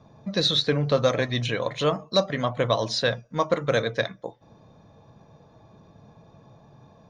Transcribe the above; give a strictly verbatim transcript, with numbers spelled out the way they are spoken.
Anche sostenuta dal re di Georgia, la prima prevalse, ma per breve tempo.